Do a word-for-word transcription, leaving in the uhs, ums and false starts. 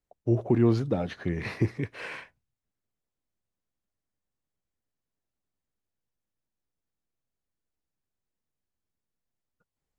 Por curiosidade, que